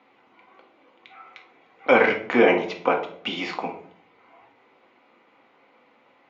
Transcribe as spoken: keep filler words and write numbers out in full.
арганить подписку